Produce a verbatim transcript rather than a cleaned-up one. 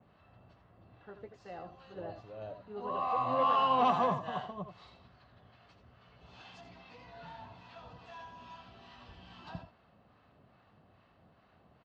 Perfect sail. Look at that. that. He was like a oh!